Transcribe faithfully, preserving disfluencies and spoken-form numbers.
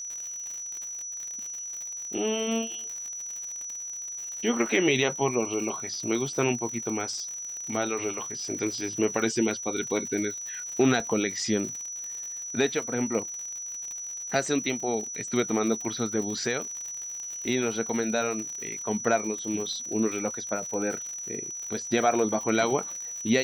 Mm, yo creo que me iría por los relojes. Me gustan un poquito más, más los relojes. Entonces me parece más padre poder tener una colección. De hecho, por ejemplo, hace un tiempo estuve tomando cursos de buceo y nos recomendaron eh, comprarnos unos, unos relojes para poder eh, pues llevarlos bajo el agua. Y hay